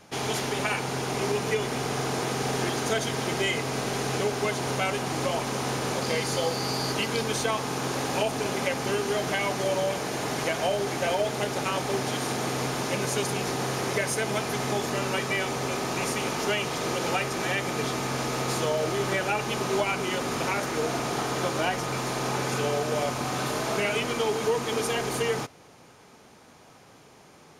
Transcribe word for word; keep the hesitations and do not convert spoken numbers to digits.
Push me high. It will kill you. If you touch it, you're dead. No questions about it, you're gone. Okay, so even in the shop, often we have third rail power going on. We got all we got all types of high voltages in the systems. We got seven hundred fifty volts running right now. You see the drain just with the lights and the air conditioning. So we've had a lot of people go out here to the hospital because of accidents. So uh, now, even though we work in this atmosphere,